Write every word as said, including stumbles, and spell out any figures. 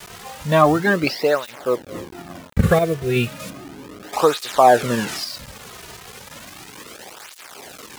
Now, we're going to be sailing for probably close to five minutes.